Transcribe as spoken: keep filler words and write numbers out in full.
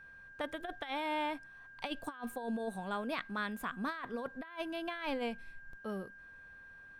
แต่แต่แต่แต่ไอความโฟโมของเราเนี่ยมันสามารถลดได้ง่ายๆเลยเออ